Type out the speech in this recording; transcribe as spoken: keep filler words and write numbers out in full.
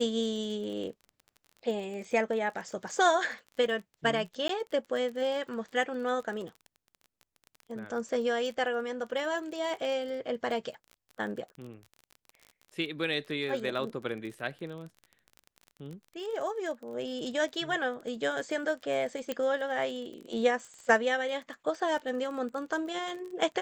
Si, eh, si algo ya pasó, pasó, pero el para Mm, qué te puede mostrar un nuevo camino. claro. Entonces yo ahí te recomiendo prueba un día el, el para qué también. Mm. Sí, bueno, esto es Oye, del autoaprendizaje nomás. ¿Mm? sí, obvio, po, Y, y yo aquí, Mm, bueno, y yo siendo que soy psicóloga y, y ya sabía varias de estas cosas, aprendí un montón también este